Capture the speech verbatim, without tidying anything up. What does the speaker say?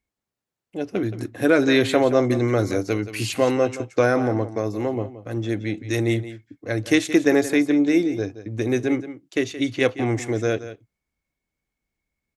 Ya, tabii, d herhâlde yaşamadan bilinmez ya. Tabii pişmanlığa çok dayanmamak lazım ama bence bir deneyip, yani, "Keşke deneseydim." değil de "Denedim, keş iyi ki yapmamışım." ya da